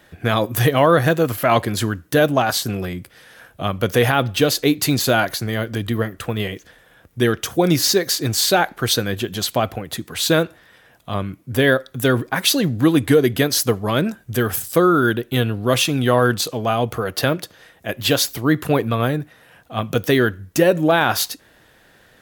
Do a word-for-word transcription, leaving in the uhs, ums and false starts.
Now, they are ahead of the Falcons, who are dead last in the league, uh, but they have just eighteen sacks, and they are, they do rank twenty-eighth. They're twenty-sixth in sack percentage at just five point two percent. Um, they're they're actually really good against the run. They're third in rushing yards allowed per attempt at just three point nine, uh, but they are dead last